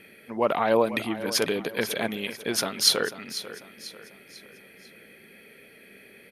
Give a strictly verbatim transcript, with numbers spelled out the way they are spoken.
What island he visited, if any, is uncertain.